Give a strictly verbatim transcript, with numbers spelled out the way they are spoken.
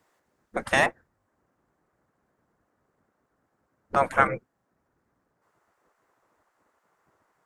OK. Donc, le